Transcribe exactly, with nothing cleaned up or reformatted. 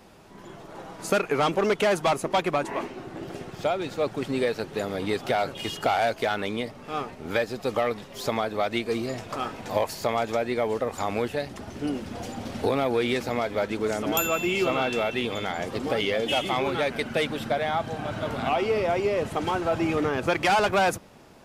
Sir Rampur में क्या इस बार सपा की भाजपा? साहब इस वक्त कुछ नहीं कह सकते हमें, ये क्या किसका है क्या नहीं है। हाँ। वैसे तो गढ़ समाजवादी का ही है। हाँ। और समाजवादी का वोटर खामोश है, होना वही है समाजवादी को जाना, समाजवादी समाजवादी होना है, कितना ही है क्या खामोश है, कितना ही कुछ करें आप, मतलब आइए आइए समाजवादी होना है। सर क्या लग रहा है